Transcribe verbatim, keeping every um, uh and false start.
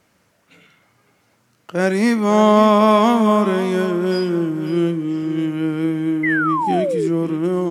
قریبار یک جور